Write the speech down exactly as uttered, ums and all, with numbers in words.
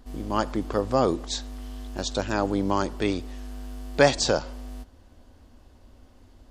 We might be provoked as to how we might be better